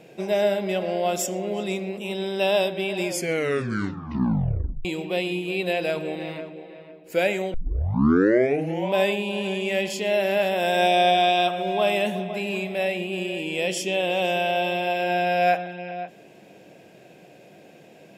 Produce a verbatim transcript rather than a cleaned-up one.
من رسول إلا بلسان يبين لهم فيضل من يشاء ويهدي من يشاء